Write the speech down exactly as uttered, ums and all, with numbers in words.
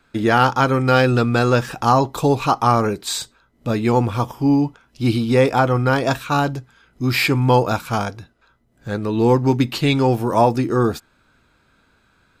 Ya Adonai lemelech al kol haaretz, bayom hahu yehiye Adonai echad, u'shemo echad. And the Lord will be king over all the earth.